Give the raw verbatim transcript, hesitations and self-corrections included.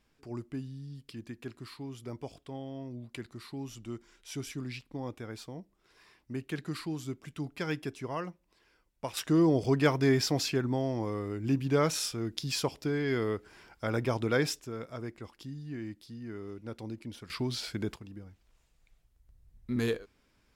pour le pays, qui était quelque chose d'important ou quelque chose de sociologiquement intéressant, mais quelque chose de plutôt caricatural, parce qu'on regardait essentiellement euh, les bidasses euh, qui sortaient euh, à la gare de l'Est euh, avec leurs quilles et qui euh, n'attendaient qu'une seule chose, c'est d'être libérés. Mais